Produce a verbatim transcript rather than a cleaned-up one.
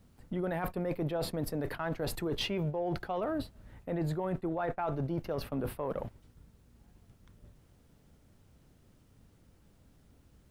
you're going to have to make adjustments in the contrast to achieve bold colors, and it's going to wipe out the details from the photo.